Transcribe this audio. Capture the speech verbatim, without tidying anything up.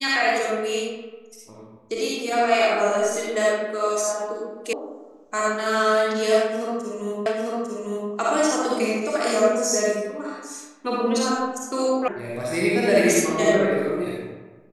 kayak zombie. Jadi dia kayak balas dendam ke satu geng karena dia ngebunuh dan ngebunuh apa satu geng itu kayak yang dari itu ngebunuh satu. Ya, pasti ini kan dari